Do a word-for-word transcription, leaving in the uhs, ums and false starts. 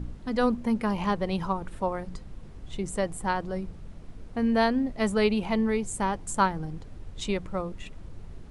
I don't think I have any heart for it, she said sadly. And then, as Lady Henry sat silent, she approached.